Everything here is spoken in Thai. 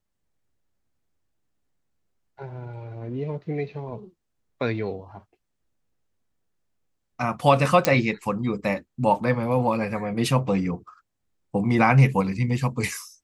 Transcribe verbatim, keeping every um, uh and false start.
อ่ายี่ห้อที่ไม่ชอบเปอร์โยครับอ่าพอจะเข้าใจเหตุผลอยู่แต่บอกได้ไหมว่าเพราะอะไรทำไมไม่ชอบเปอร์โยผมมีร้านเหตุผลเลยที่ไม่ชอบเปอร์โย